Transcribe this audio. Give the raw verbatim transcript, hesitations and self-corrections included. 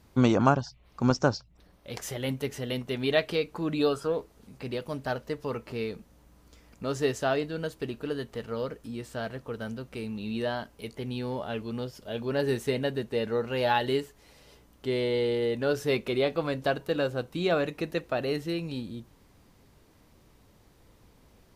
Me llamaras. ¿Cómo estás? Excelente, excelente. Mira qué curioso. Quería contarte porque, no sé, estaba viendo unas películas de terror y estaba recordando que en mi vida he tenido algunos, algunas escenas de terror reales que, no sé, quería comentártelas a ti, a ver qué te parecen y, y